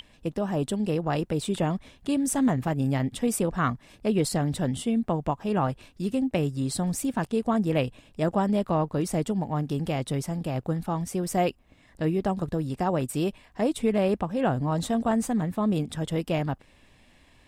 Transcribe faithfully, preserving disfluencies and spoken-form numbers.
亦都係中紀委秘書長兼新聞發言人崔少鵬一月上旬宣布薄熙來已經被移送司法機關以嚟，有關呢一個舉世矚目案件嘅最新嘅官方消息。對於當局到而家為止喺處理薄熙來案相關新聞方面採取嘅密